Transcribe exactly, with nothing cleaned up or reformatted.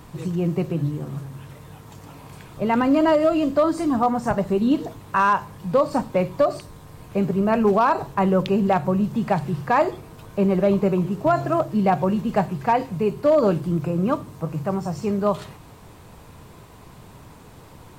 el siguiente periodo. En la mañana de hoy entonces nos vamos a referir a dos aspectos. En primer lugar, a lo que es la política fiscal en el veinte veinticuatro y la política fiscal de todo el quinquenio, porque estamos haciendo